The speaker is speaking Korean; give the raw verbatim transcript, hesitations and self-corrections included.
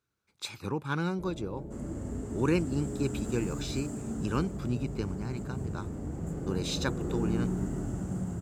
제대로 반응한 거죠. 오랜 인기의 비결 역시 이런 분위기 때문이 아닐까 합니다. 노래 시작부터 울리는